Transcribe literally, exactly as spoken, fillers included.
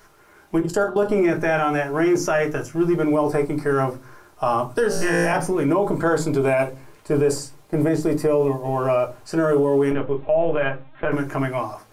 When you start looking at that on that range site that's really been well taken care of, uh, there's absolutely no comparison to that, to this conventionally tilled or, or uh, scenario where we end up with all that sediment coming off.